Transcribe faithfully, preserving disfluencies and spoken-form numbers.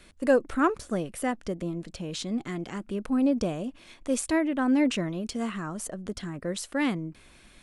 The goat promptly accepted the invitation, and at the appointed day, they started on their journey to the house of the tiger's friend.